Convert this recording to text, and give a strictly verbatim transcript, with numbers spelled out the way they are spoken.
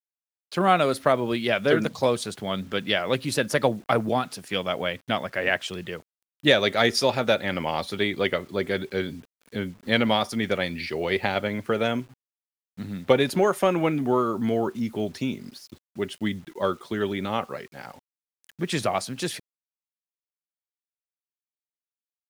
Toronto is probably, yeah, they're the closest one. But yeah, like you said, it's like a, I want to feel that way, not like I actually do. Yeah, like I still have that animosity, like a like a, a, a animosity that I enjoy having for them. Mm-hmm. But it's more fun when we're more equal teams, which we are clearly not right now. Which is awesome. Just